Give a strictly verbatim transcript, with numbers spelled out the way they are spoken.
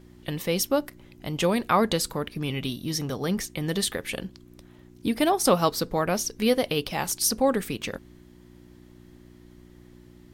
and Facebook, and join our Discord community using the links in the description. You can also help support us via the Acast supporter feature.